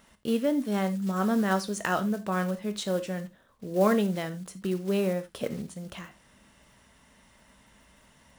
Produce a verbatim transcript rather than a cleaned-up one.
Even then, Mama Mouse was out in the barn with her children, warning them to beware of kittens and cats.